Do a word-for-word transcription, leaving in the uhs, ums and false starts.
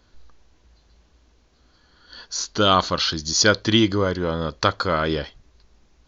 staffорд шестьдесят три говорю она такая